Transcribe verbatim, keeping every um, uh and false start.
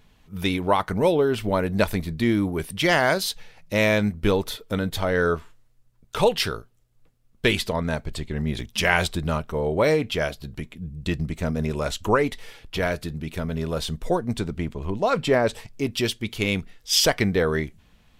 The rock and rollers wanted nothing to do with jazz and built an entire culture based on that particular music. Jazz did not go away. Jazz did be- didn't become any less great. Jazz didn't become any less important to the people who loved jazz. It just became secondary